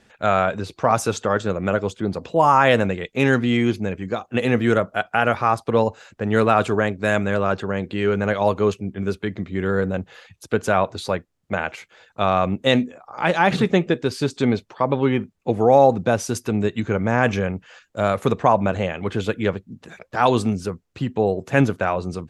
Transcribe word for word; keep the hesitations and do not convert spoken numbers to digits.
Uh, this process starts, you know, the medical students apply and then they get interviews. And then if you got an interview at a, at a hospital, then you're allowed to rank them. They're allowed to rank you. And then it all goes into this big computer and then it spits out this like match. Um, and I actually think that the system is probably overall the best system that you could imagine uh, for the problem at hand, which is that you have thousands of people, tens of thousands of